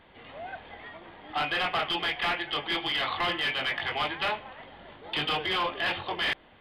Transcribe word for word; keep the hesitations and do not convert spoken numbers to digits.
αν δεν απαντούμε κάτι το οποίο που για χρόνια ήταν εκκρεμότητα και το οποίο εύχομαι